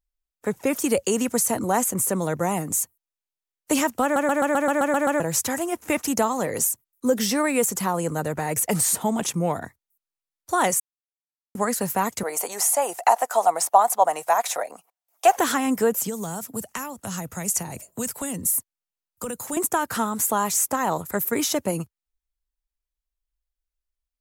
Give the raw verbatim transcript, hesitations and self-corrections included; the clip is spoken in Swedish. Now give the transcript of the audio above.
for fifty to eighty percent less than similar brands. They have butter, butter, butter, butter, butter, butter, butter starting at fifty dollars, luxurious Italian leather bags, and so much more. Plus, it works with factories that use safe, ethical, and responsible manufacturing. Get the high-end goods you'll love without the high price tag with Quince. Go to quince dot com slash style for free shipping